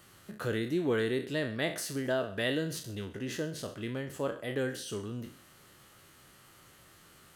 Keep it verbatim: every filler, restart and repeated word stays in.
खरेदी वळेरेंतलें Maxvida balanced nutrition supplement for adults सोडून दी.